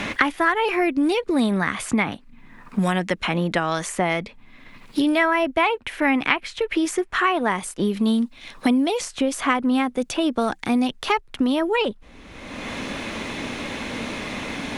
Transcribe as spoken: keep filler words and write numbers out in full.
I thought I heard nibbling last night, one of the penny dolls said. You know, I begged for an extra piece of pie last evening when Mistress had me at the table, and it kept me awake.